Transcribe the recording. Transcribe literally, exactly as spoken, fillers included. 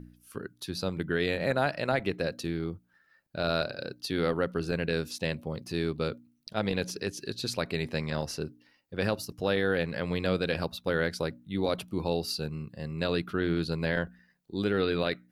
for to some degree, and I and I get that too, uh, to a representative standpoint too. But I mean, it's it's it's just like anything else. It, if it helps the player, and, and we know that it helps player X, like you watch Pujols and and Nelly Cruz, and they're literally like